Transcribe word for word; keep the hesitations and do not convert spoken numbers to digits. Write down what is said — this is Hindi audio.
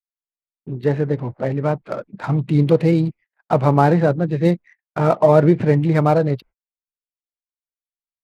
जैसे देखो पहली बात अ, हम तीन तो थे ही. अब हमारे साथ ना जैसे अ, और भी फ्रेंडली हमारा नेचर